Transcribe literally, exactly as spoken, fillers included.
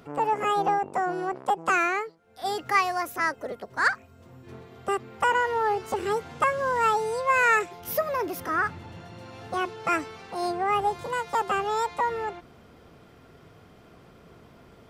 入ろうと思ってた？英会話サークルとか？だったらもううち入った方がいいわ。そうなんですか？やっぱ英語はできなきゃダメと思って。